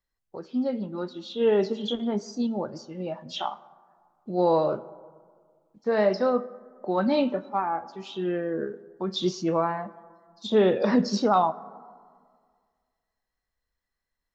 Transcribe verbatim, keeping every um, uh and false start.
我听着挺多，只是就是真正吸引我的其实也很少。我对就国内的话，就是我只喜欢就是只喜欢